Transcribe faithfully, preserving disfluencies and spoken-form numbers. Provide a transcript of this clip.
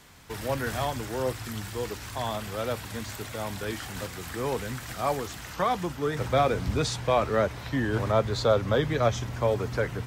I was wondering how in the world can you build a pond right up against the foundation of the building. I was probably about in this spot right here when I decided maybe I should call the technical